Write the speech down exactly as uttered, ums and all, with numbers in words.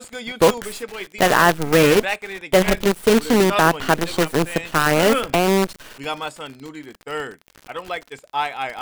books that I've read that have been sent to me by publishers and suppliers, and we got my son Nudie the third. I don't like this I I